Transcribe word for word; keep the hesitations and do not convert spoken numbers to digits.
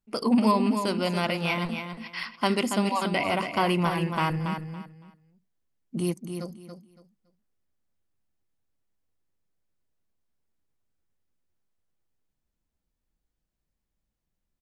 Itu umum sebenarnya. Hampir semua daerah Kalimantan gitu.